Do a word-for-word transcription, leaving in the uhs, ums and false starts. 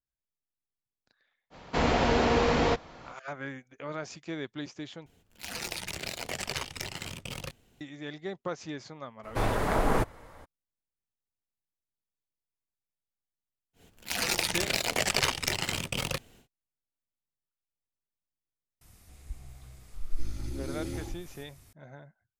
Ah, de, de- ahora sí que de PlayStation. Y el Game Pass sí es una maravilla. Sí. ¿Verdad que sí? Sí. Ajá.